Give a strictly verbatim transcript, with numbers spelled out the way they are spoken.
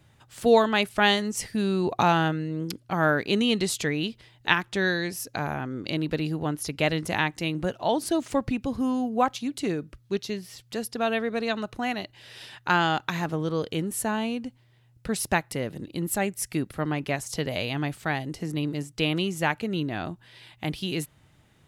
For my friends who um, are in the industry, actors, um, anybody who wants to get into acting, but also for people who watch YouTube, which is just about everybody on the planet. Uh, I have a little inside perspective, an inside scoop from my guest today and my friend. His name is Danny Zaccanino, and he is